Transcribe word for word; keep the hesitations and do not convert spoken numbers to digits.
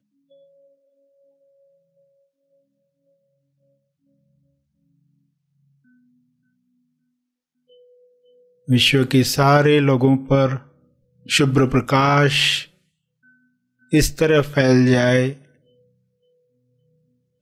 विश्व के सारे लोगों पर शुभ्र प्रकाश इस तरह फैल जाए